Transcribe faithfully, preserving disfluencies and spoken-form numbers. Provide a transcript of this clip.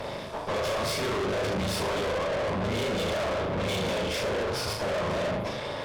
транслирую даже не свое мнение, а мнение человека со стороны.